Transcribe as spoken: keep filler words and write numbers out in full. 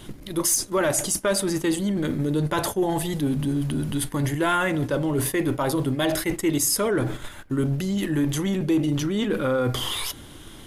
donc voilà, ce qui se passe aux États-Unis me, me donne pas trop envie de, de, de, de ce point de vue-là, et notamment le fait de, par exemple, de maltraiter les sols, le, bi, le drill baby drill. Euh, pff,